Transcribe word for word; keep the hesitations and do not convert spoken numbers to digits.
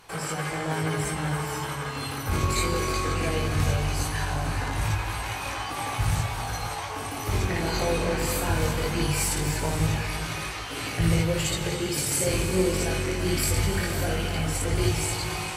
is like a lion's mouth, into which the brain brings power. And the whole earth followed the beast with wonder, and they worship the beast, saying, who is like the beast, and who can fight against the beast?